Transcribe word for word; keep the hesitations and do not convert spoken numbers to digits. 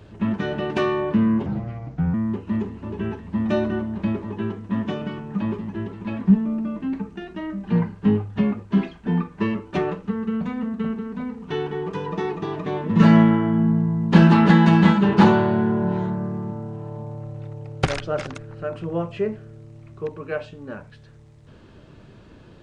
Thanks for watching. Go progressing next.